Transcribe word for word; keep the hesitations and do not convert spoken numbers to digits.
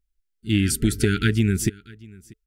И спустя одиннадцать